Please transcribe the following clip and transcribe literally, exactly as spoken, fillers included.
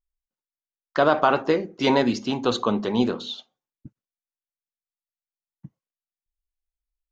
Cada parte tiene distintos contenidos.